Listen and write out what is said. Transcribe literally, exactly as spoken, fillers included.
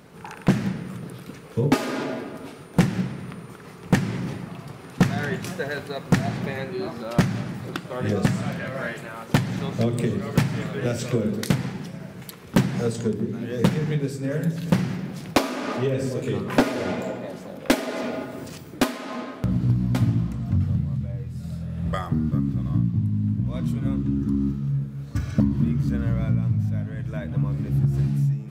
Cool. Larry, just a heads up, that band is uh, starting yes. right now. So okay, that's good. That's good. Yeah, give me the snare. Yes, okay. Bam, bam, turn on. Watch me now. Big General alongside Red Light, the magnificent scene.